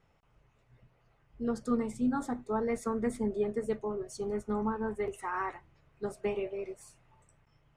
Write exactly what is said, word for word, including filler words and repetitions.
Los tunecinos actuales son descendientes de poblaciones nómadas del Sahara, los bereberes.